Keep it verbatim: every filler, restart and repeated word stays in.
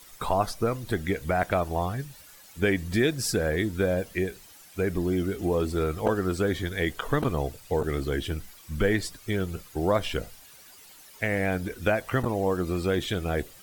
cost them to get back online. They did say that it they believe it was an organization, a criminal organization based in Russia. And that criminal organization, I